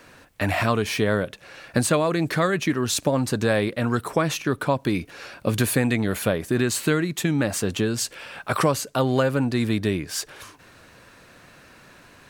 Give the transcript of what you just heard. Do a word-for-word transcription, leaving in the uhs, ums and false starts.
and how to share it. And so I would encourage you to respond today and request your copy of Defending Your Faith. It is thirty-two messages across eleven D V Ds.